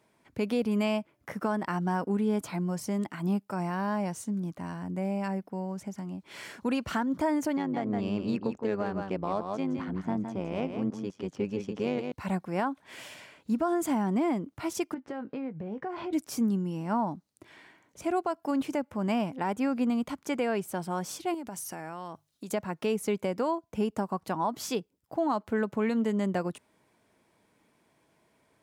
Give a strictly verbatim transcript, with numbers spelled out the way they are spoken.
백예린의 그건 아마 우리의 잘못은 아닐 거야 였습니다. 네, 아이고 세상에. 우리 밤탄소년단님 이 곡들과 함께 멋진 밤산책 운치 있게 즐기시길 바라고요. 이번 사연은 팔십구 점 일 메가헤르츠님이에요. 새로 바꾼 휴대폰에 라디오 기능이 탑재되어 있어서 실행해봤어요. 이제 밖에 있을 때도 데이터 걱정 없이 콩 어플로 볼륨 듣는다고